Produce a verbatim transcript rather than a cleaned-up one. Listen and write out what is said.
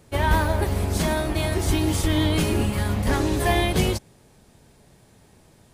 像年轻时一样躺在地